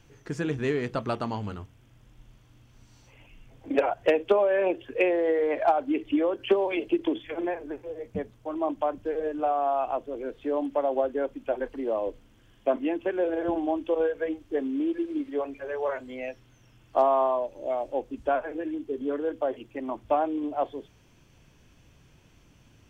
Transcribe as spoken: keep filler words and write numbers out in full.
qué se les debe esta plata más o menos? Ya, esto es eh, a dieciocho instituciones de, que forman parte de la Asociación Paraguaya de Hospitales Privados. También se le debe un monto de veinte mil millones de guaraníes a, a hospitales del interior del país que no están asociados